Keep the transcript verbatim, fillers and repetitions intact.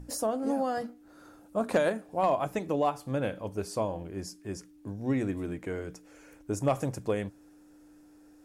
I don't know yeah. why. Okay, wow. I think the last minute of this song is is really, really good. There's nothing to blame.